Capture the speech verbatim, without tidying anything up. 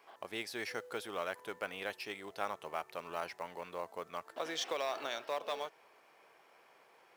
A végzősök közül a legtöbben érettségi után a továbbtanulásban gondolkodnak. Az iskola nagyon tartalmas.